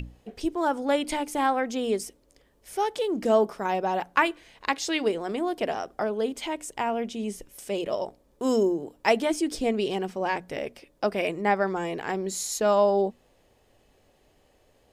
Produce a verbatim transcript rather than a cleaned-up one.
People have latex allergies. Fucking go cry about it. I actually, wait, let me look it up. Are latex allergies fatal? Ooh, I guess you can be anaphylactic. Okay, never mind. I'm so...